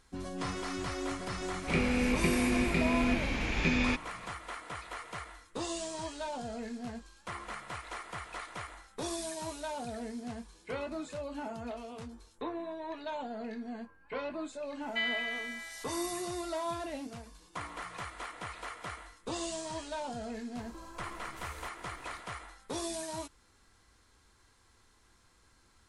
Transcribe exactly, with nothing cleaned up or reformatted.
Trouble so hard, ooh Lord, trouble so hard, ooh Lord, ooh Lord, ooh.